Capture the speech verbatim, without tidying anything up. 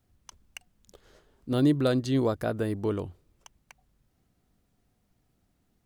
Nani belanji wakadai bolo.